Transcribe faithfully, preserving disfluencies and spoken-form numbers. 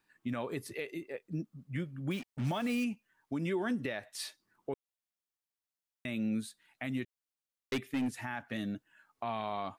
You know, it's it, it, you we money when you're in debt or things and you make things happen. Uh,